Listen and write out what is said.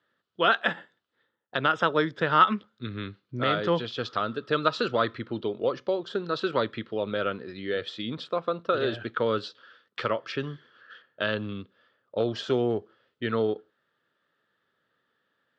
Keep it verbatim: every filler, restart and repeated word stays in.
What? And that's allowed to happen? Mm-hmm. Mental. Uh, just, just hand it to him. This is why people don't watch boxing. This is why people are more into the U F C and stuff, isn't it? Yeah. Is because corruption and also, you know,